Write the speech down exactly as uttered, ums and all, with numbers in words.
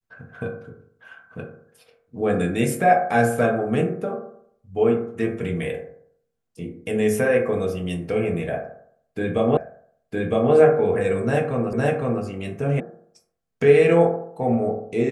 Bueno, en esta, hasta el momento, voy de primera, ¿sí? En esa de conocimiento general. Entonces vamos, entonces vamos a coger una de, cono- una de conocimiento general, pero como es